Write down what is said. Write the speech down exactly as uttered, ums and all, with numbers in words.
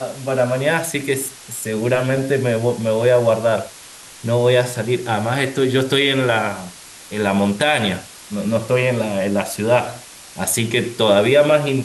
para mañana, así que s- seguramente me, vo- me voy a guardar. No voy a salir. Además, estoy, yo estoy en la, en la montaña, no, no estoy en la, en la ciudad. Así que todavía más